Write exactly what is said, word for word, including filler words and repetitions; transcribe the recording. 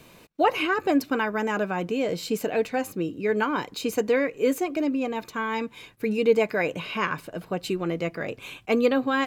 what happens when I run out of ideas? She said, oh, trust me, you're not. She said, there isn't going to be enough time for you to decorate half of what you want to decorate. And you know what?